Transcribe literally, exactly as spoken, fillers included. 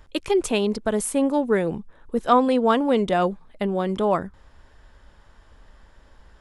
It contained but a single room, with only one window and one door.